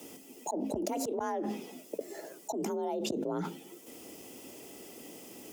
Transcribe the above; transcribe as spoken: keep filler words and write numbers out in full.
ผมผมแค่คิดว่าผมทำอะไรผิดวะ